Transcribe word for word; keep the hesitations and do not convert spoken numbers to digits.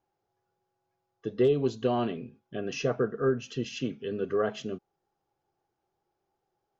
The day was dawning, and the shepherd urged his sheep in the direction of